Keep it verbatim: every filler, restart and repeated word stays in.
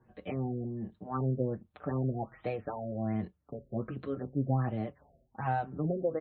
and wanting to cram up space all I want. There's more people that you got it. Um, remember